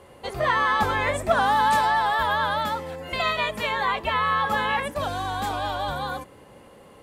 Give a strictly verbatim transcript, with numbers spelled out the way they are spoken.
Flowers bloom, minutes feel like hours.